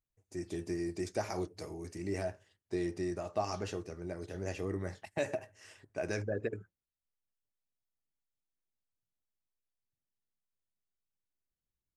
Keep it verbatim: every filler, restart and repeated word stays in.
ت- ت- ت- تفتحها وت- وتقليها، ت- تقطعها يا باشا وتعملها وتعملها شاورما. تعرف بقى تعمل.